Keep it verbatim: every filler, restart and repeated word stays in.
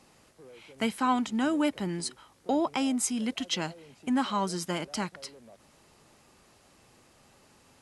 They found no weapons or A N C literature in the houses they attacked.